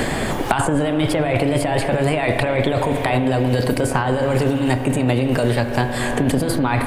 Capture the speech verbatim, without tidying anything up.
पाच हजार M एचच्या बॅटरीला charge करायला हे अठरा वॅटला खूप टाईम लागून जातो, तर सहा हजारवरती तुम्ही नक्कीच इमॅजिन करू शकता तुमचा जो स्मार्टफोन